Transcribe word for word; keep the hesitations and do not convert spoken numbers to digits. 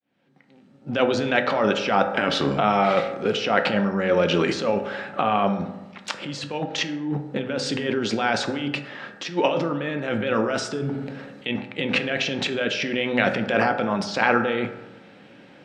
that was in that car that shot absolutely uh, that shot Cameron Ray allegedly. So um, he spoke to investigators last week. Two other men have been arrested in in connection to that shooting. I think that happened on Saturday.